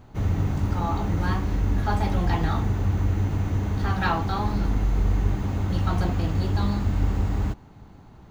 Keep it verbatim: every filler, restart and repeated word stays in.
ก็เอาเป็นว่าเข้าใจตรงกันเนาะทางเราต้องมีความจำเป็นที่ต้อง